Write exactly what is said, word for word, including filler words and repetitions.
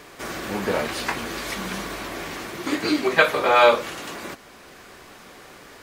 убирать. We have uh,